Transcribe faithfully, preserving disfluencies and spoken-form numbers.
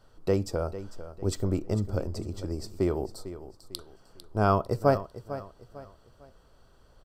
data which can be input into each of these fields. Now, if I